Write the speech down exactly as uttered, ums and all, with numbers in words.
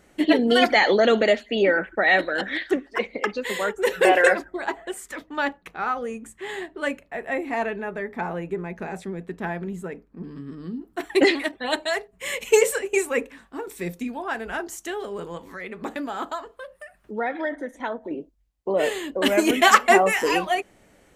You need that little bit of fear forever. It just works better. The rest of my colleagues, like I, I had another colleague in my classroom at the time, and he's like, mm-hmm. he's he's like, I'm fifty-one, and I'm still a little afraid of my mom. Reverence is healthy. Look, reverence yeah, is healthy. I like